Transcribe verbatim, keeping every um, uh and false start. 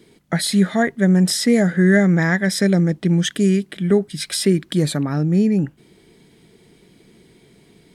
at sige højt, hvad man ser, hører og mærker, selvom at det måske ikke logisk set giver så meget mening.